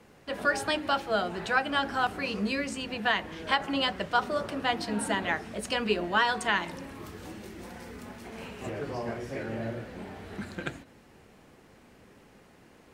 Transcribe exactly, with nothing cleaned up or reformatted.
The First Night Buffalo, the drug and alcohol-free New Year's Eve event happening at the Buffalo Convention Center. It's going to be a wild time.